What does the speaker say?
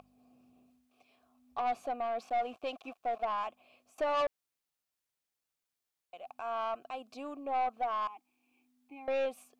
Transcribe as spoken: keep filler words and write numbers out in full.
Awesome, Araceli. Thank you for that. So, um, I do know that there is